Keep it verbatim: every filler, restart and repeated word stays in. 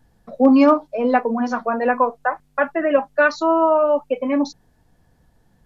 junio en la comuna de San Juan de la Costa. Parte de los casos que tenemos